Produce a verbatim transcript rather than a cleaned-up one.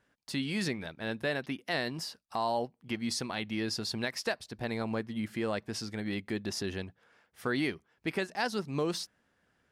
to using them. And then at the end, I'll give you some ideas of some next steps, depending on whether you feel like this is going to be a good decision for you. Because as with most